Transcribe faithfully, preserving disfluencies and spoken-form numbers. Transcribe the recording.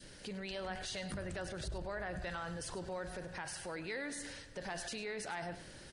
In re-election for the Galesburg School Board. I've been on the school board for the past four years. The past two years, I have